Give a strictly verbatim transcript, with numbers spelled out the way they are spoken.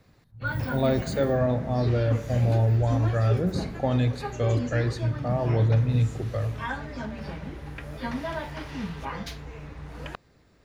Like several other Formula One drivers, Koenig's first racing car was a Mini Cooper. 다음 정류장은 경남아파트입니다.